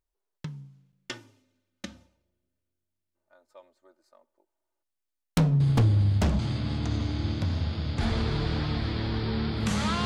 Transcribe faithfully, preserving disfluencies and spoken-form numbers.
And thumbs with the sample.